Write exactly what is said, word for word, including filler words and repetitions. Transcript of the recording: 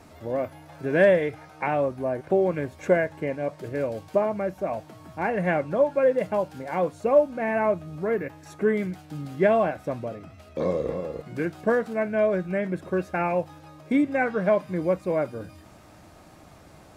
Well, today I was like pulling this trash can up the hill by myself. I didn't have nobody to help me. I was so mad I was ready to scream and yell at somebody. Uh. This person I know, his name is Chris Howell. He never helped me whatsoever.